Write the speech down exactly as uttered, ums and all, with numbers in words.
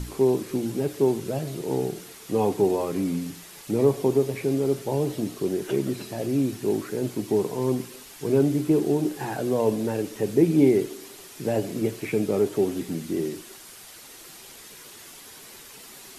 خشونت و وضع و ناگواری، اینا رو خدا قشنگ داره باز میکنه خیلی صریح روشن تو قرآن. اونم دیگه اون اعلی مرتبه وضعیتشون داره توضیح میده.